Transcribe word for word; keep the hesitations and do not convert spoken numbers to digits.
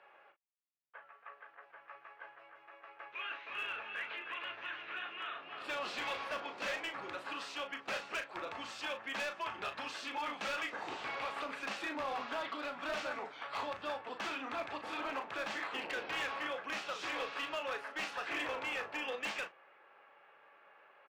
Ceo život sam u treningu, nasrušio bi prepreku, nagušio bi nevolju, na duši moju veliku. Pa sam se cimao u najgorem vremenu, hodao po trnju, ne po crvenom tepihu. I kad nije bio blizak život imalo je smisla, krivo nije bilo nikad.